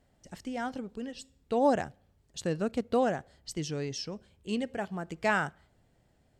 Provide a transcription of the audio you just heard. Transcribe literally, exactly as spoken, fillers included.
Αυτοί οι άνθρωποι που είναι τώρα, στο εδώ και τώρα στη ζωή σου, είναι πραγματικά